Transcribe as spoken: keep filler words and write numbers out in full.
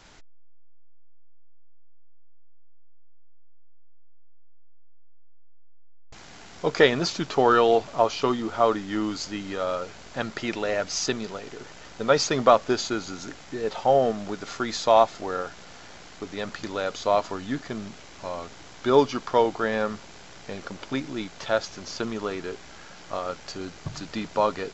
Okay, in this tutorial I'll show you how to use the uh, M P Lab simulator. The nice thing about this is, is at home with the free software, with the M P Lab software, you can uh, build your program and completely test and simulate it uh, to, to debug it